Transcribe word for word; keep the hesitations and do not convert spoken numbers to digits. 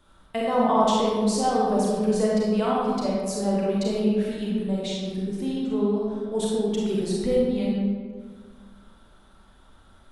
And now Archdeacon himself, as representing the architects who had a retained fee in connection with the cathedral, was called to give his opinion.